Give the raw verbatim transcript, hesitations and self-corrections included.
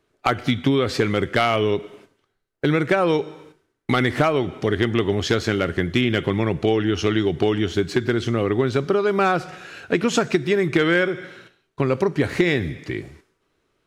actitud hacia el mercado. El mercado manejado, por ejemplo, como se hace en la Argentina, con monopolios, oligopolios, etcétera, es una vergüenza. Pero además hay cosas que tienen que ver con la propia gente.